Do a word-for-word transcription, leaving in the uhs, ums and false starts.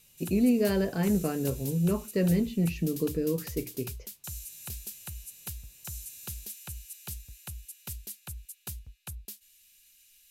die illegale Einwanderung noch der Menschenschmuggel berücksichtigt.